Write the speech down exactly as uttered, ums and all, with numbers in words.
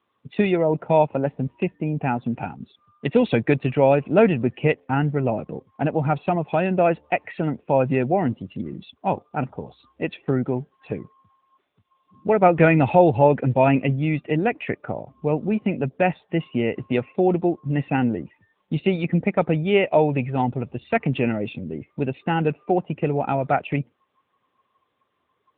a two-year-old car for less than fifteen thousand pounds. It's also good to drive, loaded with kit and reliable, and it will have some of Hyundai's excellent five-year warranty to use. Oh, and of course, it's frugal too. What about going the whole hog and buying a used electric car? Well, we think the best this year is the affordable Nissan Leaf. You see, you can pick up a year-old example of the second generation Leaf with a standard forty kilowatt hour battery